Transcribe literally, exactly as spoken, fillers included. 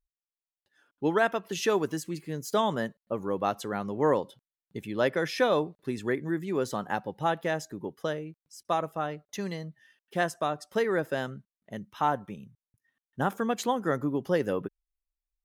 We'll wrap up the show with this week's installment of Robots Around the World. If you like our show, please rate and review us on Apple Podcasts, Google Play, Spotify, TuneIn, CastBox, Player F M, and Podbean. Not for much longer on Google Play, though,